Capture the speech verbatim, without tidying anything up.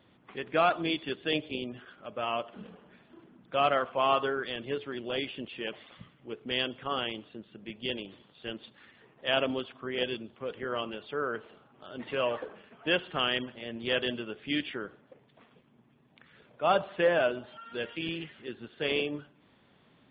It got me to thinking about God our Father and his relationship with mankind since the beginning, since Adam was created and put here on this earth until this time and yet into the future. God says that he is the same